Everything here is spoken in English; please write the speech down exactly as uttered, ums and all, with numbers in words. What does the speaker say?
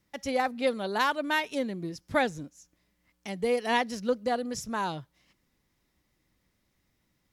I tell you, I've given a lot of my enemies presents, and they and I just looked at them and smiled.